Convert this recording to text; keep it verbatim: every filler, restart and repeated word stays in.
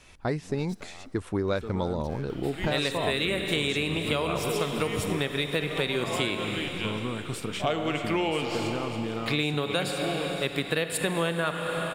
I think if we let him alone, it will pass Ελευθερία και ειρήνη για όλους τους ανθρώπους στην ευρύτερη περιοχή. I would close. Κλείνοντας, επιτρέψτε μου ένα